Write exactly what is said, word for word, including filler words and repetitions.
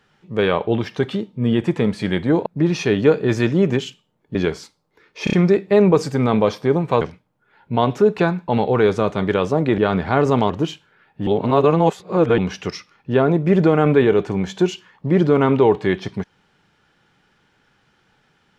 veya oluştaki niyeti temsil ediyor. Bir şey ya ezelidir diyeceğiz. Şimdi en basitinden başlayalım. Mantıken ama oraya zaten birazdan gelir. Yani her zamandır olmuştur. Yani bir dönemde yaratılmıştır. Bir dönemde ortaya çıkmış.